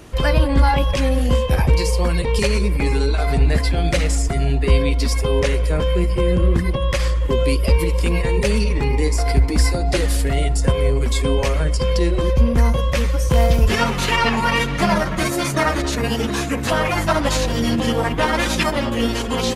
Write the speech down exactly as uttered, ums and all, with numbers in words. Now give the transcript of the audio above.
Like me. I just wanna give you the loving that you're missing, baby. Just to wake up with you will be everything I need, and this could be so different. Tell me what you want to do. You know what people say, you don't care what you got. This is not a dream. Your body's a machine. You are not a human being.